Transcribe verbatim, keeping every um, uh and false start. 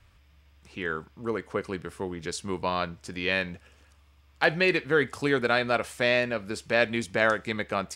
here really quickly before we just move on to the end. I've made it very clear that I am not a fan of this Bad News Barrett gimmick on